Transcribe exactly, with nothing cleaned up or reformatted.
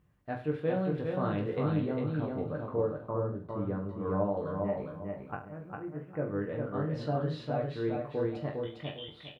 After failing After to find any, any young any couple that corresponded to young Viral and Nettie, I, I discovered an unsatisfactory quartet.